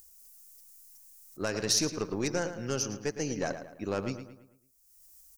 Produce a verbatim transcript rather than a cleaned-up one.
L'agressió produïda no és un fet aïllat i la víctima